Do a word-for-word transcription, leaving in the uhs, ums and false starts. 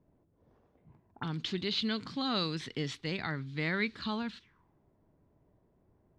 Um, traditional clothes is they are very colorful.